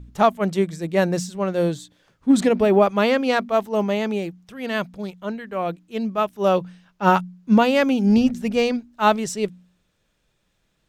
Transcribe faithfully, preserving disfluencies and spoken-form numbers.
tough one, too, because, again, this is one of those who's going to play what. Miami at Buffalo. Miami a three and a half point underdog in Buffalo. Uh, Miami needs the game. Obviously, if